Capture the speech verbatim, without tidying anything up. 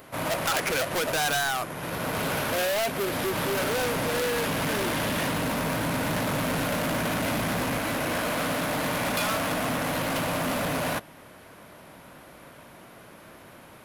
I could have put that out. Hey, I could have put that